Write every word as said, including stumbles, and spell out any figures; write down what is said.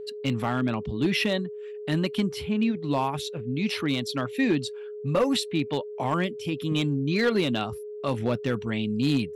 environmental pollution, and the continued loss of nutrients in our foods, most people aren't taking in nearly enough of what their brain needs.